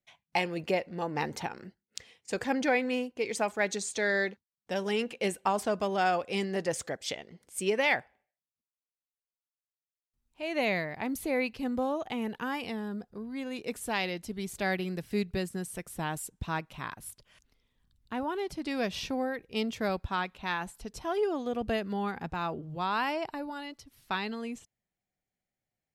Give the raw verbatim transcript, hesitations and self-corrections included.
and we get momentum. So come join me, get yourself registered. The link is also below in the description. See you there. Hey there, I'm Sari Kimball, and I am really excited to be starting the Food Business Success podcast. I wanted to do a short intro podcast to tell you a little bit more about why I wanted to finally